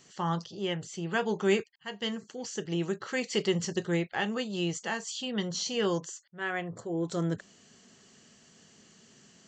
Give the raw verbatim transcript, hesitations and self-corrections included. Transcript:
FARC-E M C rebel group had been forcibly recruited into the group and were used as human shields. Marin called on the